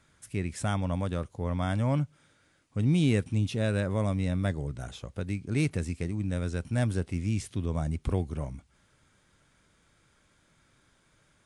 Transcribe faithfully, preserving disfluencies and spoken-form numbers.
Ezt kérik számon a magyar kormányon, hogy miért nincs erre valamilyen megoldása. Pedig létezik egy úgynevezett Nemzeti Víztudományi Program.